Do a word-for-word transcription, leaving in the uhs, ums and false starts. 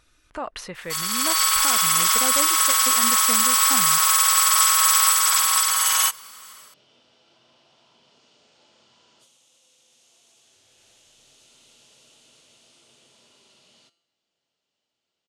Stop, Sir Ferdinand. You must pardon me, but I don't exactly understand your tongue.